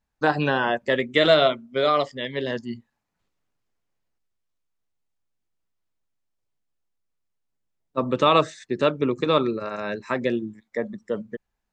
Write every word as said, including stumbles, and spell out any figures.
ده احنا كرجالة بنعرف نعملها دي. طب بتعرف تتبل وكده ولا الحاجة اللي كانت بتتبل؟